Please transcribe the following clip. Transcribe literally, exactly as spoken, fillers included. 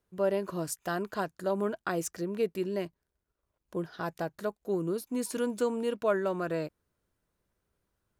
बरें घोस्तान खातलों म्हूण आयस्क्रीम घेतिल्लें, पूण हातांतलो कोनूच निसरून जमनीर पडलो मरे.